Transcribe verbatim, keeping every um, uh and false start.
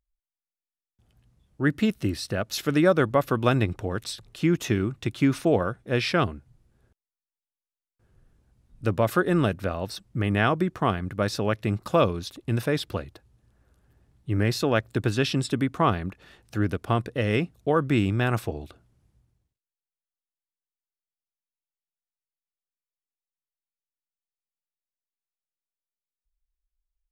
Repeat these steps for the other buffer blending ports Q two to Q four as shown. The buffer inlet valves may now be primed by selecting Closed in the faceplate. You may select the positions to be primed through the Pump A or B manifold.